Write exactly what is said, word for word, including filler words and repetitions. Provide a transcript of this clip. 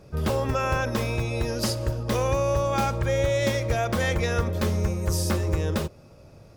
On my knees, oh, I beg, I beg and please, singing.